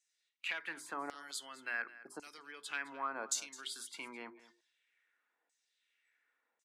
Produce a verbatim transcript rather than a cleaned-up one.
Captain Sonar is one that, it's another real-time one, a team versus team game.